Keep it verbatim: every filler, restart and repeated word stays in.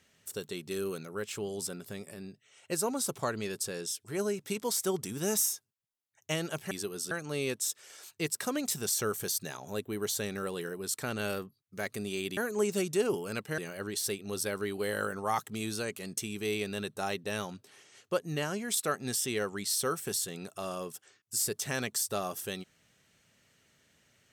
that they do and the rituals and the thing. And it's almost a part of me that says, really? People still do this? And apparently it was apparently it's it's coming to the surface now. Like we were saying earlier, it was kind of back in the eighties. Apparently they do. And apparently, you know, every Satan was everywhere and rock music and T V, and then it died down. But now you're starting to see a resurfacing of the satanic stuff and